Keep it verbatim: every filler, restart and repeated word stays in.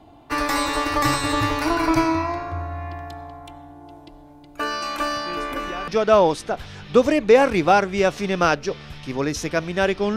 Ad Aosta dovrebbe arrivarvi a fine maggio. Chi volesse camminare con